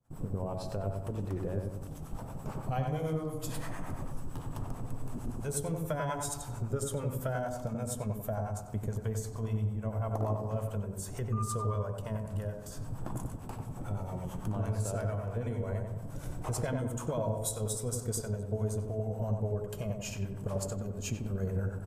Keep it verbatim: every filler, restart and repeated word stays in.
There's a lot of stuff. What did you do, Dave? I moved this one fast, this one fast, and this one fast because basically you don't have a lot left and it's hidden so well I can't get um, line of sight on it anyway. This guy moved twelve, so Sliskus and his boys on board can't shoot, but I'll still be able to shoot the Raider.